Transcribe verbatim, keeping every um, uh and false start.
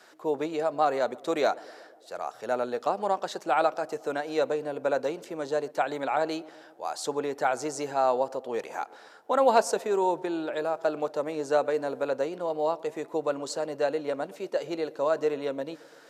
كوبية ماريا فيكتوريا. جرى خلال اللقاء مناقشة العلاقات الثنائية بين البلدين في مجال التعليم العالي وسبل تعزيزها وتطويرها. ونوه السفير بالعلاقة المتميزة بين البلدين ومواقف كوبا المساندة لليمن في تأهيل الكوادر اليمنية